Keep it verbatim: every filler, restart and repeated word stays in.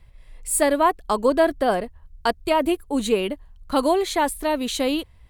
सर्वात अगोदर तर, अत्याधिक उजेड खगोलशास्त्राविषयी